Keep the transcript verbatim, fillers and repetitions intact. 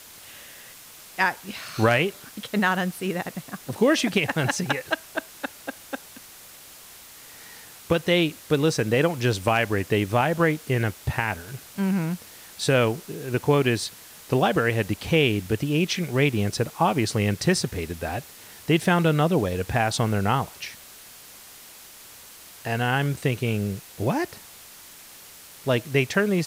I, right? I cannot unsee that now. Of course you can't unsee it. But they, but listen, they don't just vibrate. They vibrate in a pattern. Mm-hmm. So the quote is, the library had decayed, but the ancient Radiants had obviously anticipated that. They'd found another way to pass on their knowledge. And I'm thinking, what? Like, they turn these